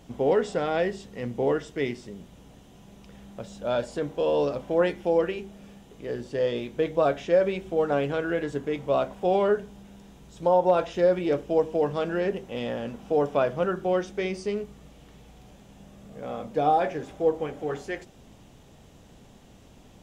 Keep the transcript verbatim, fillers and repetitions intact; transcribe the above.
bore size and bore spacing. A, a simple forty-eight forty is a big block Chevy, forty-nine hundred is a big block Ford. Small block Chevy of forty-four hundred and forty-five hundred bore spacing. Uh, Dodge is four point four six.